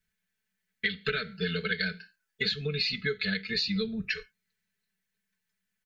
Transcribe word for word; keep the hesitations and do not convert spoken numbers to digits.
El Prat de Llobregat es un municipio que ha crecido mucho.